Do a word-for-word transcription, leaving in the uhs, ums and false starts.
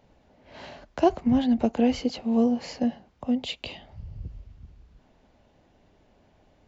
как можно покрасить волосы кончики